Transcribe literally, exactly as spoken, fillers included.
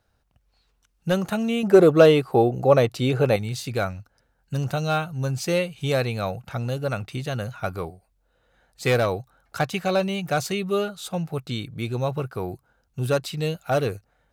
नोंथांनि गोरोबलायैखौ गनायथि होनायनि सिगां, नोंथाङा मोनसे हियारिंआव थांनो गोनांथि जानो हागौ, जेराव खाथिखालानि गासैबो सम्फथि बिगोमाफोरखौ नुजाथिनो आरो